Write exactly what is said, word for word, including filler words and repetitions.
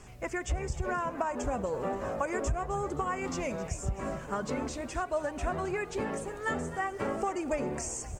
If you're chased around by trouble, or you're troubled by a jinx, I'll jinx your trouble and trouble your jinx in less than forty winks.